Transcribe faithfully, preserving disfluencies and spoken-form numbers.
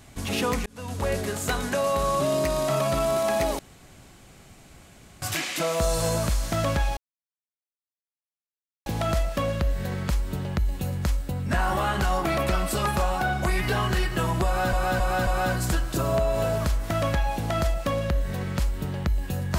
Show you the way, cause I know stick tall. Now I know we've come so far, we don't need no words to talk.